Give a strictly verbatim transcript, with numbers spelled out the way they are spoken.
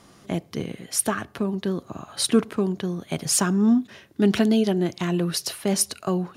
at startpunktet og slutpunktet er det samme, men planeterne er låst fast og